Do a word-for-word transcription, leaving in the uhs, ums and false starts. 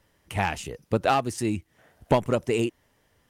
cash it. But obviously, bump it up to eight